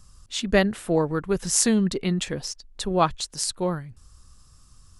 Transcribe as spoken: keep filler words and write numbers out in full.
She bent forward with assumed interest to watch the scoring.